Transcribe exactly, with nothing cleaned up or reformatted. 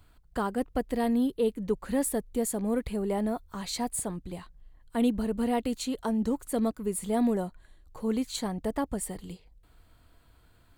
कागदपत्रांनी एक दुःखरं सत्य समोर ठेवल्यानं आशाच संपल्या आणि भरभराटीची अंधुक चमक विझल्यामुळं खोलीत शांतता पसरली.